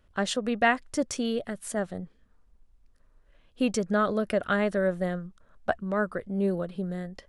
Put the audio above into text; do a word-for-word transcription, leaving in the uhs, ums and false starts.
I shall be back to tea at seven." He did not look at either of them, but Margaret knew what he meant.